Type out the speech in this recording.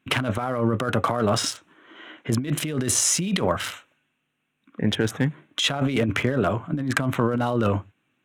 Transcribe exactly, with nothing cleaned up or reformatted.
Cannavaro, Roberto Carlos. His midfield is Seedorf. Interesting. Xavi and Pirlo. And then he's gone for Ronaldo